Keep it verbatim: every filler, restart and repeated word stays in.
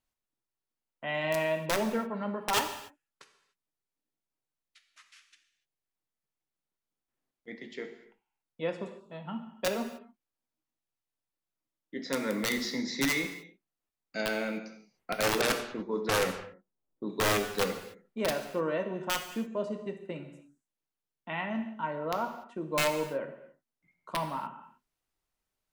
And volunteer for number five. Me, teacher. Yes, uh-huh. Pedro? It's an amazing city, and I love to go there, to go there. Yes, correct. We have two positive things. And I love to go there, comma.